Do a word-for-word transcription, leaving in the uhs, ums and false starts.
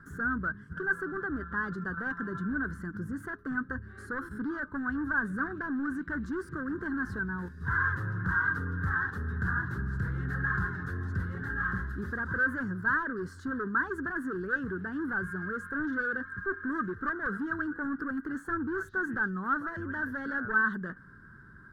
Samba, que na segunda metade da década de mil novecentos e setenta sofria com a invasão da música disco internacional. E para preservar o estilo mais brasileiro da invasão estrangeira, o clube promovia o encontro entre sambistas da nova e da velha guarda.